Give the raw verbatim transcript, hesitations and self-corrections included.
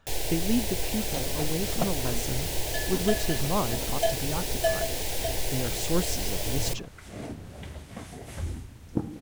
They lead the pupil away from the lesson with which his mind ought to be occupied. They are sources of mischief.